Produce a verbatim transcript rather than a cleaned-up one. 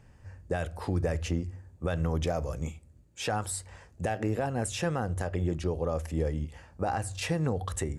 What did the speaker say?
در کودکی و نوجوانی شمس دقیقاً از چه منطقه جغرافیایی و از چه نقطه‌ای